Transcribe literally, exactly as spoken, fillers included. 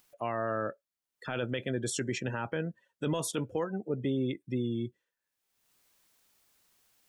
are kind of making the distribution happen. The most important would be the